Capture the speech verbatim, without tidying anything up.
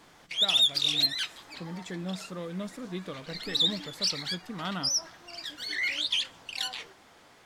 come, come dice il nostro, il nostro titolo, perché comunque è stata una settimana